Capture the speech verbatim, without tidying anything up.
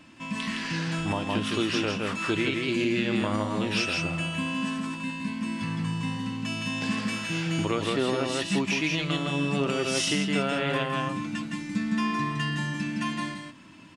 Мать, услышав крики малыша, бросилась в пучину, рассекая